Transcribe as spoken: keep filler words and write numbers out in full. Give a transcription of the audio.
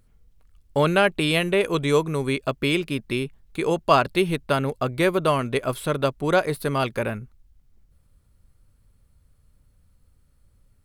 ਉਨ੍ਹਾਂ T and ਏ ਉਦਯੋਗ ਨੂੰ ਵੀ ਅਪੀਲ ਕੀਤੀ ਕਿ ਉਹ ਭਾਰਤੀ ਹਿੱਤਾਂ ਨੂੰ ਅੱਗੇ ਵਧਾਉਣ ਦੇ ਅਵਸਰ ਦਾ ਪੂਰਾ ਇਸਤੇਮਾਲ ਕਰਨ।